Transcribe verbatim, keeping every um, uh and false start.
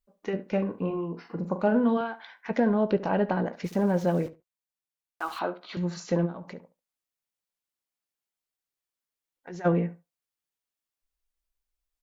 كنت كان يعني كنت مفكرة إن هو فاكرة إن هو بيتعرض على في سينما الزاوية، لو حابب تشوفه في السينما أو كده. زاوية.